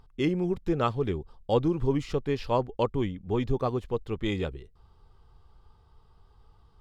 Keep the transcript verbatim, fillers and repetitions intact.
এই মুহূর্তে না হলেও অদূর ভবিষ্যতে সব অটোই বৈধ কাগজপত্র পেয়ে যাবে